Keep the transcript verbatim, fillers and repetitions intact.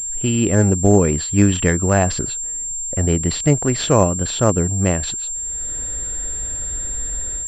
He and the boys used their glasses, and they distinctly saw the Southern masses.